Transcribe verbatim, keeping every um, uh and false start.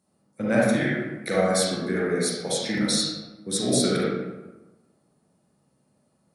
A nephew, Gaius Rabirius Postumus, was also